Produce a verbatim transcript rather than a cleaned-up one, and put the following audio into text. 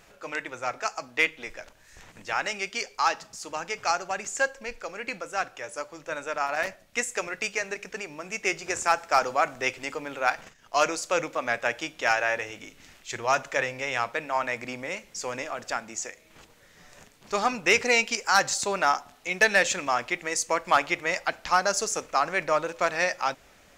Community बाजार का update लेकर जानेंगे कि आज सुबह के कारोबारी सत्र में कम्युनिटी बाजार कैसा खुलता नजर आ रहा है, किस कम्युनिटी के अंदर कितनी मंदी तेजी के साथ कारोबार देखने को मिल रहा है और उस पर रूपा मेहता की क्या राय रहेगी। शुरुआत करेंगे यहाँ पे नॉन एग्री में सोने और चांदी से। तो हम देख रहे हैं कि आज सोना इंटरनेशनल मार्केट में, स्पॉट मार्केट में अट्ठारह सौ सत्तानवे डॉलर पर है।